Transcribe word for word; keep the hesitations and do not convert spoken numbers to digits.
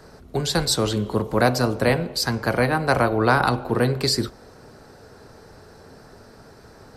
Uns sensors incorporats al tren s'encarreguen de regular el corrent que circula.